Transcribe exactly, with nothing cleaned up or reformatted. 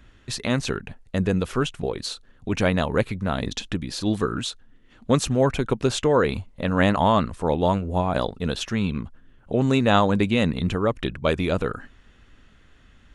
answered, and then the first voice, which I now recognized to be Silver's, once more took up the story and ran on for a long while in a stream, only now and again interrupted by the other.